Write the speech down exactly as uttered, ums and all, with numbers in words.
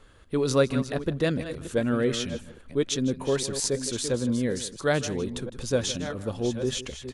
It was like an epidemic of veneration, which in the course of six or seven years gradually took possession of the whole district.